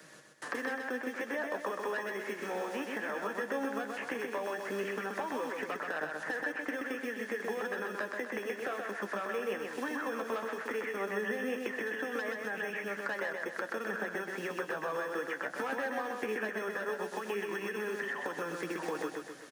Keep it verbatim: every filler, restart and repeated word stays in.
Приветствую тебя около половины седьмого вечера возле дома двадцать четыре по улице Мичмана Павлова в Чебоксарах. сорокачетырёхлетний житель города на мотоцикле не справился с управлением, выехал на полосу встречного движения и совершил наезд на женщину с коляской, в которой находилась ее годовалая дочка. Молодая мама переходила дорогу по нерегулируемому пешеходному переходу.